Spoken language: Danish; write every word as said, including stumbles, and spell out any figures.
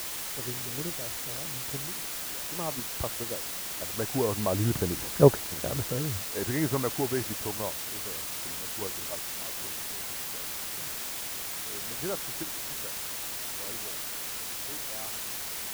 Og det er noget, der er større end en planet. Det har vi et par stykker af. Altså, Merkur er også en meget lille planet. Okay, det er det stadig. Øh, til gengæld så er Merkur væsentligt tungere. Det er så, fordi Merkur er generelt meget tung. Øh, men det, der er specielt, synes jeg, for alvor, det er